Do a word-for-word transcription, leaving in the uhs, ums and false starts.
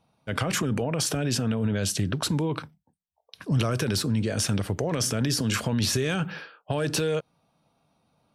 der Cultural Border Studies an der Universität Luxemburg und Leiter des UniGR Center for Border Studies. Und ich freue mich sehr, heute